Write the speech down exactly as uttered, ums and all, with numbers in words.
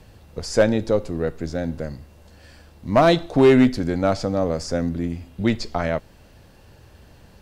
a senator to represent them. My query to the National Assembly, which I have